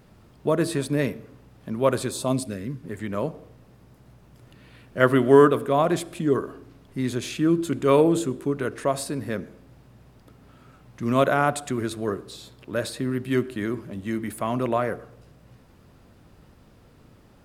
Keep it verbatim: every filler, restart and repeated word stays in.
What is his name? And what is his son's name, if you know? Every word of God is pure. He is a shield to those who put their trust in him. Do not add to his words, lest he rebuke you and you be found a liar.